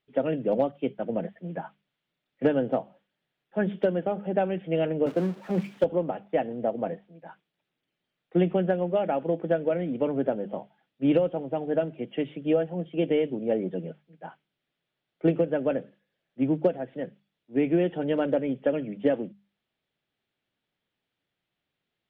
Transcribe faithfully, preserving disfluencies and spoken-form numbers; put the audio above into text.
입장을 명확히 했다고 말했습니다. 그러면서 현 시점에서 회담을 진행하는 것은 상식적으로 맞지 않는다고 말했습니다. 블링컨 장관과 라브로프 장관은 이번 회담에서 미러 정상회담 개최 시기와 형식에 대해 논의할 예정이었습니다. 블링컨 장관은 미국과 자신은 외교에 전념한다는 입장을 유지하고 있습니다.